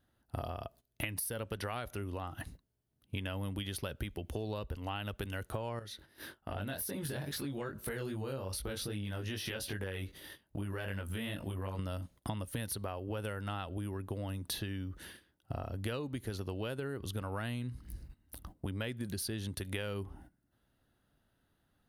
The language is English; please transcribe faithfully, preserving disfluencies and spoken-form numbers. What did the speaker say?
uh, and set up a drive-through line. You know, and we just let people pull up and line up in their cars. Uh, and that seems to actually work fairly well, especially, you know, just yesterday we were at an event. We were on the on the fence about whether or not we were going to uh, go because of the weather. It was going to rain. We made the decision to go.